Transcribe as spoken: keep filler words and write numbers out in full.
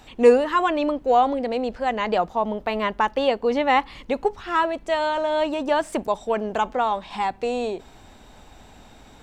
หรือถ้าวันนี้มึงกลัวว่ามึงจะไม่มีเพื่อนนะเดี๋ยวพอมึงไปงานปาร์ตี้กับกูใช่ไหมเดี๋ยวกูพาไปเจอเลยเยอะๆสิบกว่าคนรับรองแฮปปี้